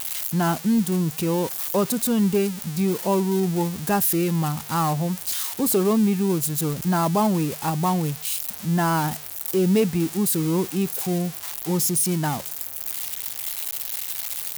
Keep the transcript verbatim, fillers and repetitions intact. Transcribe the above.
na ndụ nke ọtụtụ ndị dị ọrụ ugbo gafee ma ahụ. Usoro mmiri ozuzo na-agbanwe agbanwe na-emebi usoro ịkụ osisi na